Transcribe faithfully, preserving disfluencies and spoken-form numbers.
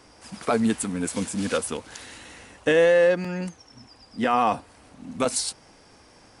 Bei mir zumindest funktioniert das so. Ähm, ja, was